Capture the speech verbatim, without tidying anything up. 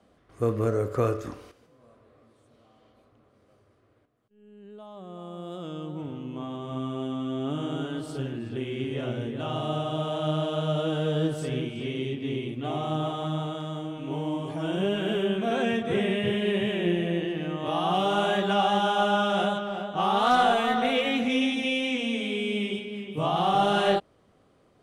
वबरकातुहू। अल्लाहुम्मा सल्ली अला सय्यिदिना